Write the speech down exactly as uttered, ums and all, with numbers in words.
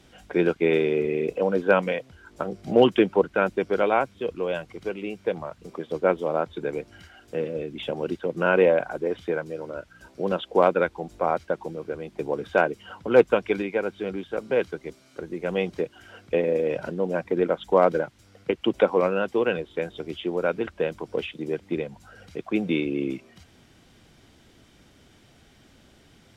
credo che è un esame molto importante per la Lazio, lo è anche per l'Inter, ma in questo caso la Lazio deve eh, diciamo ritornare a, ad essere almeno una, una squadra compatta come ovviamente vuole Sarri. Ho letto anche le dichiarazioni di Luis Alberto che praticamente eh, a nome anche della squadra è tutta con l'allenatore, nel senso che ci vorrà del tempo, poi ci divertiremo e quindi